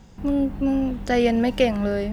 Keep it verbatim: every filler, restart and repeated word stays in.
มึงมึงใจเย็นไม่เก่งเลย